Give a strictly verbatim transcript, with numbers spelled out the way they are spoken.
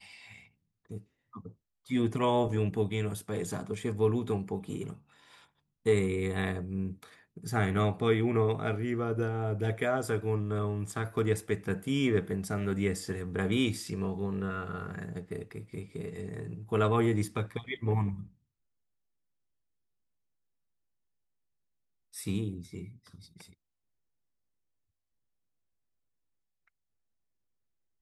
Che ti trovi un pochino spaesato, ci è voluto un pochino. E, ehm, sai, no? Poi uno arriva da, da casa con un sacco di aspettative, pensando di essere bravissimo, con, eh, che- che- che- che- con la voglia di spaccare il mondo. Sì, sì, sì, sì, sì.